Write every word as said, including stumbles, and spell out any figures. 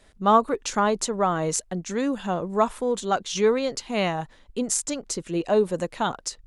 Margaret tried to rise and drew her ruffled, luxuriant hair instinctively over the cut.